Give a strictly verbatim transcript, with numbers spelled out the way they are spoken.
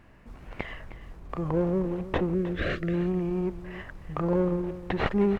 Go to sleep, go to sleep.